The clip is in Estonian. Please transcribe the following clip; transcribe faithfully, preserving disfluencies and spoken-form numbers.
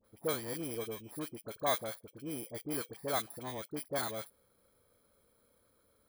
Estonia inimikodu, mis nutikalt kaasajastati nii, et hiljutisesse elamisse mahuvad kõik tänapäevast